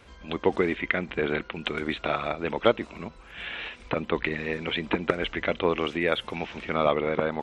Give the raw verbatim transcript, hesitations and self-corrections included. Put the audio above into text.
muy poco edificante desde el punto de vista democrático, ¿no? Tanto que nos intentan explicar todos los días cómo funciona la verdadera democracia